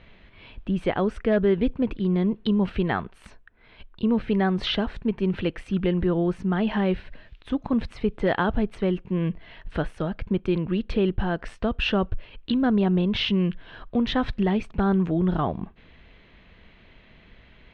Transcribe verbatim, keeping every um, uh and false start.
Diese Ausgabe widmet Ihnen Immofinanz. Immofinanz schafft mit den flexiblen Büros MyHive zukunftsfitte Arbeitswelten, versorgt mit den Retailparks StopShop immer mehr Menschen und schafft leistbaren Wohnraum.